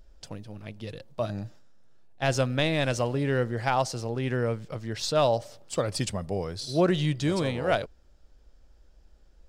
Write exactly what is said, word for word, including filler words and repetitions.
twenty twenty-one, I get it. But mm. as a man, as a leader of your house, as a leader of, of yourself. That's what I teach my boys. What are you doing? Right.